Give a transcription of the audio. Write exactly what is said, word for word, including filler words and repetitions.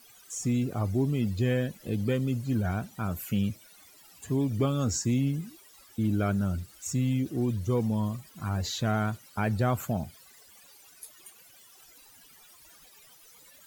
tí àbómi jẹ́ ẹgbẹ́ méjìlá ààfin tí ó gbọ́ràn sí ìlànà tí ó jọmọ́ àṣà Ajáfọ̀n.